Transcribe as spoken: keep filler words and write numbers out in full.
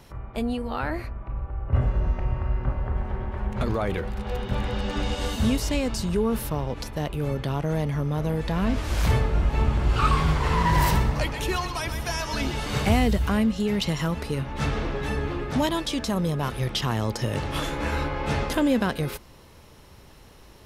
And you are? A writer. You say it's your fault that your daughter and her mother died? I killed my family! Ed, I'm here to help you. Why don't you tell me about your childhood? Tell me about your